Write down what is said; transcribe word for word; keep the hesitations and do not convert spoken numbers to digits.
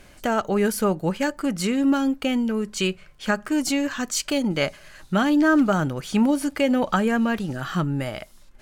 およそごひゃくじゅうまんけんのうちひゃくじゅうはちけんでマイナンバーの紐付けの誤りが判明。